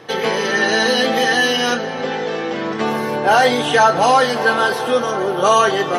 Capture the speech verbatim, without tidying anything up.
ای شب‌های زمستون و روزهای